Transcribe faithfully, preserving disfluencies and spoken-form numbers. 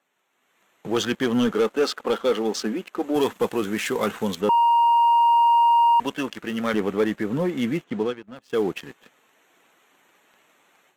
Возле пивной «Гротеск» прохаживался Витька Буров по прозвищу Альфонс Д. Бутылки принимали во дворе пивной, и Витьке была видна вся очередь.